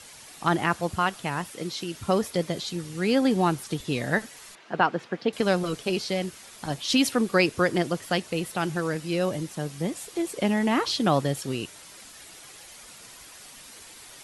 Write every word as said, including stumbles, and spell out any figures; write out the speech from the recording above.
on Apple Podcasts, and she posted that she really wants to hear about this particular location. Uh, she's from Great Britain, it looks like, based on her review. And so this is international this week.